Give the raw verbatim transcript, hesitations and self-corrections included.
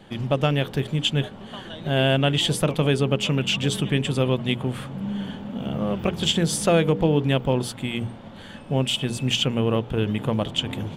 W badaniach technicznych na liście startowej zobaczymy trzydziestu pięciu zawodników no, praktycznie z całego południa Polski, łącznie z mistrzem Europy Miką Marczykiem.